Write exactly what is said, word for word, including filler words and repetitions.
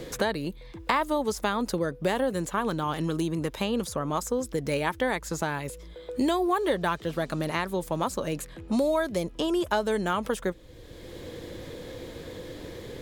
study, Advil was found to work better than Tylenol in relieving the pain of sore muscles the day after exercise. No wonder doctors recommend Advil for muscle aches more than any other non-prescription